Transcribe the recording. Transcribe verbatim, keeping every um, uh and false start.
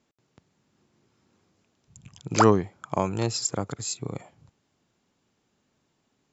джой а у меня сестра красивая